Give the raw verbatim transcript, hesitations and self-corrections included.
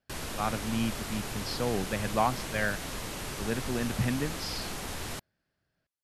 a lot of need to be consoled. They had lost their political independence.